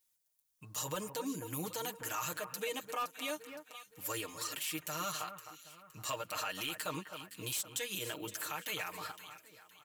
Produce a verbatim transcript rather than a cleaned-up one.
भवन्तं नूतनग्राहकत्वेन प्राप्य वयं हर्षिताः। भवतः लेखं निश्चयेन उद्घाटयामः।